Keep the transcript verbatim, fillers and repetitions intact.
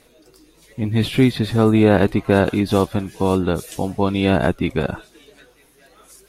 In history, Caecilia Attica is often called Pomponia Attica.